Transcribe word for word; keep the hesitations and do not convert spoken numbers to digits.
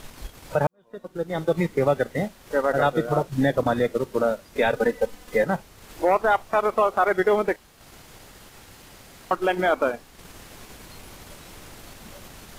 पर हमें उससे मतलब नहीं, हम तो अपनी सेवा करते हैं। सेवा आप भी थोड़ा पुण्य कमा लिया करो, थोड़ा प्यार भरे करते है ना। बहुत है, आप सारे सारे वीडियो में देख हॉटलाइन में आता है।